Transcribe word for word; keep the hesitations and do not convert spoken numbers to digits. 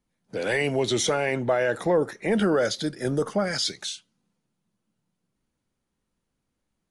The name was assigned by a clerk interested in the classics.